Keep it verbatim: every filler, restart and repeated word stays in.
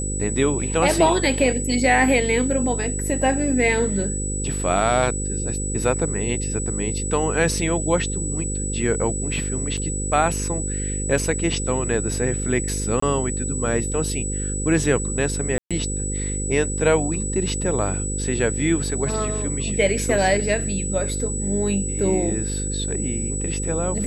Entendeu? Então, É assim, bom, né? Que aí você já relembra o momento que você tá vivendo. de fato, exa- exatamente, exatamente. Então, é assim, eu gosto muito de alguns filmes que passam essa questão, né, dessa reflexão e tudo mais. Então, assim, por exemplo, nessa minha lista entra o Interestelar. Você já viu? Você gosta de Ah, filmes de ficção Interestelar eu já científica? vi, gosto muito. Isso, isso aí. Interestelar é um